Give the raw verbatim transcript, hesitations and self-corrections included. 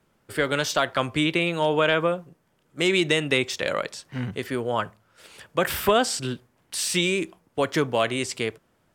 If you're going to start competing or whatever, maybe then take steroids mm. if you want. But first, see what your body is capable of.